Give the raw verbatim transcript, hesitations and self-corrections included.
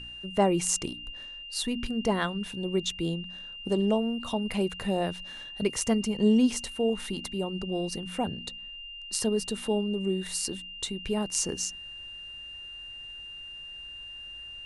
very steep, sweeping down from the ridge beam with a long concave curve and extending at least four feet beyond the walls in front, so as to form the roofs of two piazzas.